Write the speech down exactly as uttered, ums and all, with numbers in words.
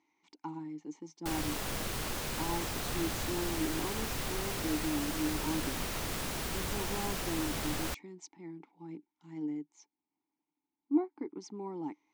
eyes as his daughter, eyes which moved slowly and almost blinded around her eyelids, and her well veiled by her transparent white eyelids. Margaret was more like